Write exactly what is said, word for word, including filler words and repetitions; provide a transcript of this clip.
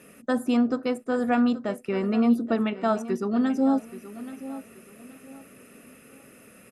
sea, siento que estas ramitas que venden en supermercados, que son unas hojas